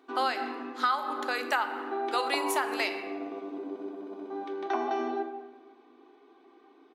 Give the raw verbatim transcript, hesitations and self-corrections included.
हय हांव उठयतां, गौरीन सांगलें.